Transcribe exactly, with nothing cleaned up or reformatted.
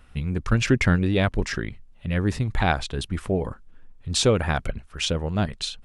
The prince returned to the apple tree, and everything passed as before, and so it happened for several nights.